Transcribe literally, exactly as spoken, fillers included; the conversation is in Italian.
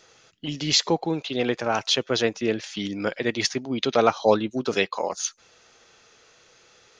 Il disco contiene le tracce presenti nel film ed è distribuito dalla Hollywood Records.